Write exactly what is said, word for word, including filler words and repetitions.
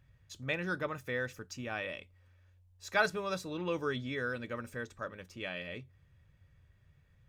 Manager of Government Affairs for T I A. Scott has been with us a little over a year in the Government Affairs Department of T I A.